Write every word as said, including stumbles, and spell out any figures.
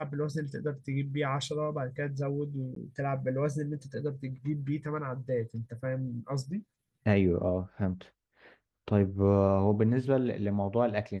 بالوزن اللي تقدر تجيب بيه عشرة، بعد كده تزود وتلعب بالوزن اللي انت تقدر تجيب بيه تمن عدات. انت فاهم قصدي؟ ايوه اه فهمت. طيب آه، هو بالنسبة ل- لموضوع الأكل،